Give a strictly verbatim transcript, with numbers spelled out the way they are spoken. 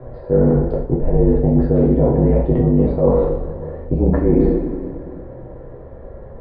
experiment with repetitive things so that you don't really have to do them yourself. You can create